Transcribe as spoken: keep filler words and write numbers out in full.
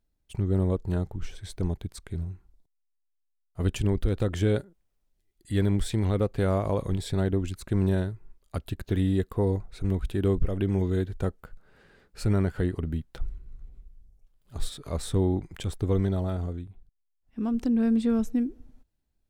začnu věnovat nějak už systematicky. No. A většinou to je tak, že je nemusím hledat já, ale oni si najdou vždycky mě a ti, kteří jako se mnou chtějí doopravdy mluvit, tak se nenechají odbít. A, a jsou často velmi naléhaví. Já mám ten dojem, že vlastně